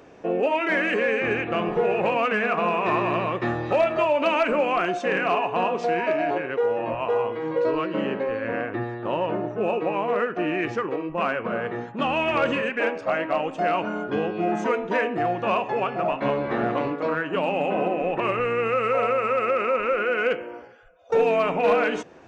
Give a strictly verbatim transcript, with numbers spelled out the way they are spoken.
火里灯火亮，欢度那元宵时光。这一边灯火玩的是龙摆尾，那一边踩高跷，锣鼓喧天，扭得欢那么昂昂嘚哟嘿，欢欢。